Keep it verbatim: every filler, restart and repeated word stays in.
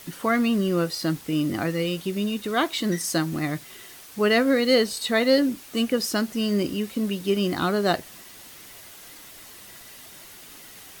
informing you of something? Are they giving you directions somewhere? Whatever it is, try to think of something that you can be getting out of that